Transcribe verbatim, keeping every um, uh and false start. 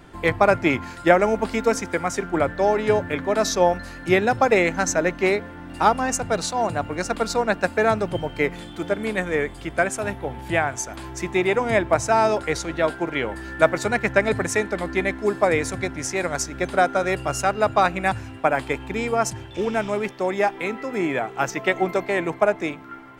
es para ti. Ya hablan un poquito del sistema circulatorio, el corazón, y en la pareja sale que ama a esa persona, porque esa persona está esperando como que tú termines de quitar esa desconfianza. Si te hirieron en el pasado, eso ya ocurrió. La persona que está en el presente no tiene culpa de eso que te hicieron, así que trata de pasar la página para que escribas una nueva historia en tu vida. Así que un toque de luz para ti.